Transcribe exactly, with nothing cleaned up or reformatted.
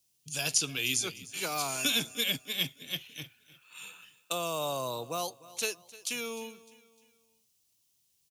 That's amazing. God. Oh, well, to to